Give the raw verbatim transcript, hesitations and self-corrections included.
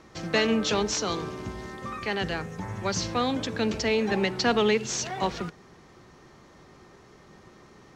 Ben Johnson, Canada, was found to contain the metabolites of a